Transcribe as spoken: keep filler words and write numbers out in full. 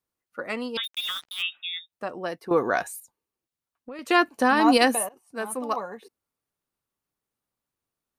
for any that led to arrests. Which at the time, Not yes, the best. that's Not a lot.